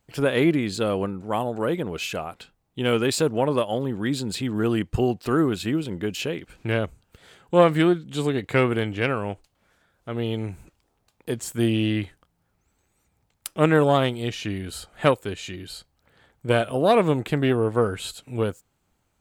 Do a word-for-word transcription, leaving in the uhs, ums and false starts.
to the eighties uh, when Ronald Reagan was shot. You know, they said one of the only reasons he really pulled through is he was in good shape. Yeah. Well, if you just look at COVID in general, I mean, it's the underlying issues, health issues, that a lot of them can be reversed with